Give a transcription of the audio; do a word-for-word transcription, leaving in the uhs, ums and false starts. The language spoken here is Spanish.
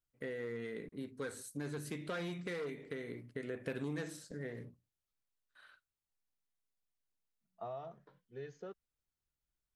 Eh, y pues necesito ahí que, que, que le termines. eh, Ah, listo.